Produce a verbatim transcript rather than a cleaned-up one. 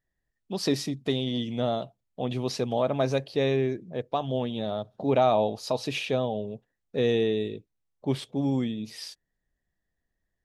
Não sei se tem aí na onde você mora, mas aqui é, é pamonha, curau, salsichão, é, cuscuz.